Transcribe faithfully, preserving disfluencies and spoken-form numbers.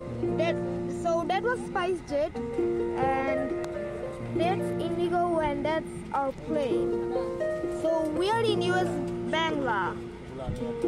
That, so that was SpiceJet, and that's Indigo, and that's our plane. So we are in U S Bangla.